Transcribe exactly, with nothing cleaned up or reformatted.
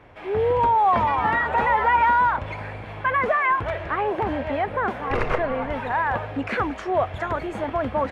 哇！班长加油！班长加油！哎呀，你别犯法，这里是人，你看不出，正好听咸丰，你帮我。